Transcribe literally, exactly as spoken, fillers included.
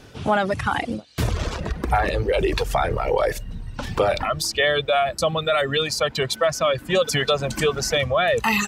one of a kind. I am ready to find my wife, but I'm scared that someone that I really start to express how I feel to doesn't feel the same way. I